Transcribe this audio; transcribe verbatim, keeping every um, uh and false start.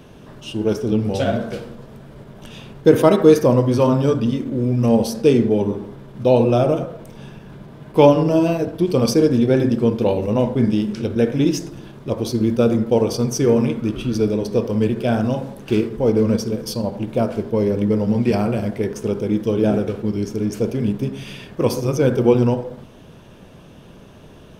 sul resto del mondo. Certo. Per fare questo hanno bisogno di uno stable dollar con tutta una serie di livelli di controllo, no? Quindi le blacklist, la possibilità di imporre sanzioni decise dallo Stato americano, che poi devono essere, sono applicate poi a livello mondiale, anche extraterritoriale dal punto di vista degli Stati Uniti, però sostanzialmente vogliono